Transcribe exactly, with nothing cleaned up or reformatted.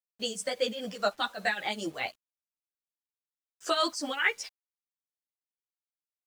that they didn't give a fuck about anyway. Folks, when I